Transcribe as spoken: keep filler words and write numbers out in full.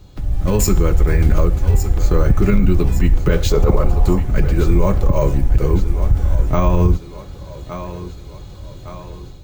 I also got rained out, so I couldn't do the big patch that I wanted to. I did a lot of it though. I'll